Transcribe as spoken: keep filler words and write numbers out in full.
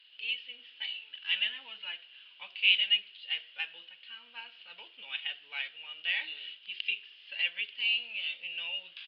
It's insane. And then I was like, okay. Then I, I, I bought a canvas. I bought no. I had like one there. Mm. He fixed everything. uh, You know,